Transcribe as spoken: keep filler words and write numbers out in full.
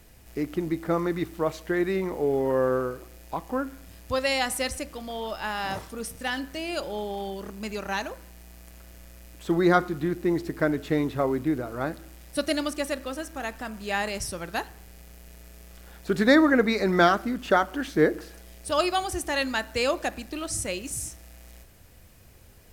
it can become maybe frustrating or awkward. Puede hacerse como uh, frustrante o medio raro. So we have to do things to kind of change how we do that, right? So tenemos que hacer cosas para cambiar eso, ¿verdad? So today we're going to be in Matthew chapter six. So hoy vamos a estar en Mateo capítulo seis.